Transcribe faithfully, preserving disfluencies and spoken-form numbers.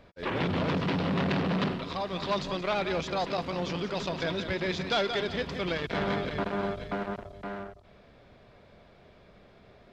De gouden glans van de radio straalt af van onze Lucas-antennes bij deze duik in het hitverleden.